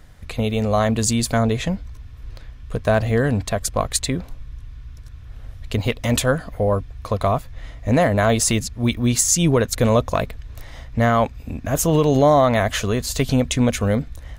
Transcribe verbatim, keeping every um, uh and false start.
Canadian Lyme Disease Foundation. Put that here in text box two. I can hit enter or click off, and there, now you see it's we, we see what it's going to look like. Now, that's a little long actually, it's taking up too much room.